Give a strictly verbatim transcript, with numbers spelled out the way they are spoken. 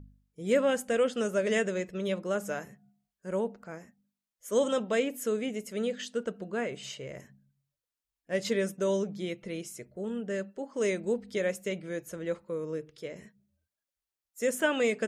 Ева осторожно заглядывает мне в глаза. Робко. Словно боится увидеть в них что-то пугающее. А через долгие три секунды пухлые губки растягиваются в легкой улыбке. Те самые,